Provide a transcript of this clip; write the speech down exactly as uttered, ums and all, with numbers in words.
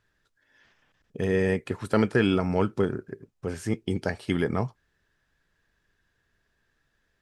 eh, que justamente el amor pues, pues es in- intangible, ¿no?